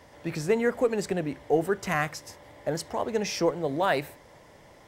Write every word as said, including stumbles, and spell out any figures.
because then your equipment is going to be overtaxed and it's probably going to shorten the life